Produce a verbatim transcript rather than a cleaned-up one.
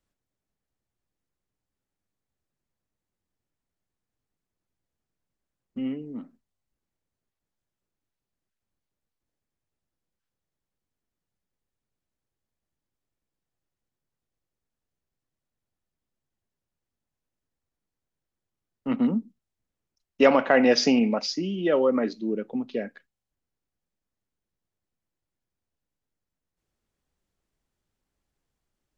Hum, uhum. E é uma carne assim macia ou é mais dura? Como que é?